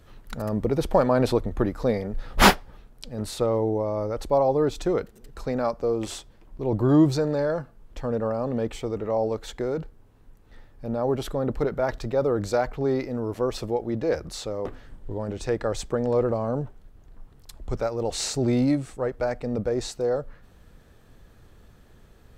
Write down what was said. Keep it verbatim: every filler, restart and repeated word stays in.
Um, but at this point, mine is looking pretty clean. And so uh, that's about all there is to it. Clean out those little grooves in there, turn it around to make sure that it all looks good. And now we're just going to put it back together exactly in reverse of what we did. So we're going to take our spring-loaded arm, put that little sleeve right back in the base there.